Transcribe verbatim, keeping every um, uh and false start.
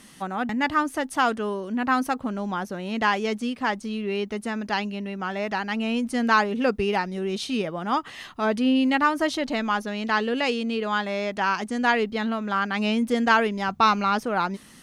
ပေါ့နော်၂၀၁၆တို့၂၀၁၇တို့မှာဆိုရင်ဒါရက်ကြီးခါကြီးတွေတကြံမတိုင်ခင်တွေမှာလည်းဒါနိုင်ငံရေးကျင်းသားတွေလွှတ်ပေးတာမျိုးတွေရှိရပေါ့နော်ဒီ၂၀၁၈ထဲမှာဆိုရင်ဒါလွတ်လပ်ရေးနေ့တုန်းကလည်းဒါအကျဉ်းသားတွေပြန်လွှတ်မလားနိုင်ငံရေးကျင်းသားတွေများပါမလားဆိုတာ